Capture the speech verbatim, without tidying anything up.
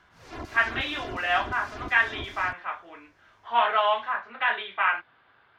ฉันไม่อยู่แล้วค่ะฉันต้องการรีฟันค่ะคุณขอร้องค่ะฉันต้องการรีฟัน